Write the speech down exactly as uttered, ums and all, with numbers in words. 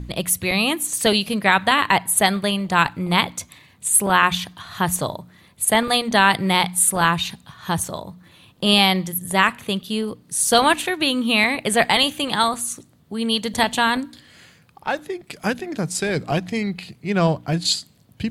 experience. So you can grab that at sendlane.net slash hustle. sendlane.net slash hustle. And Zach, thank you so much for being here. Is there anything else we need to touch on? I think I think that's it. I think, you know, I just